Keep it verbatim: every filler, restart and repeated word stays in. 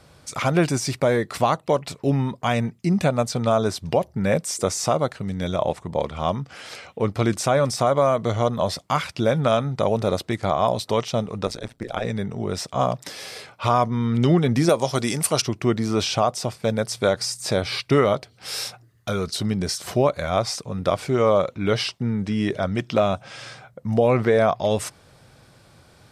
Handelt es sich bei QuarkBot um ein internationales Botnetz, das Cyberkriminelle aufgebaut haben. Und Polizei und Cyberbehörden aus acht Ländern, darunter das B K A aus Deutschland und das F B I in den U S A, haben nun in dieser Woche die Infrastruktur dieses Schadsoftware-Netzwerks zerstört. Also zumindest vorerst. Und dafür löschten die Ermittler Malware auf